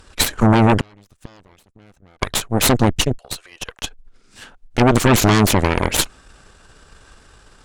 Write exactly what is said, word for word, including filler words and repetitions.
who we regard as the fathers of mathematics, were simply pupils of Egypt. They were the first land surveyors.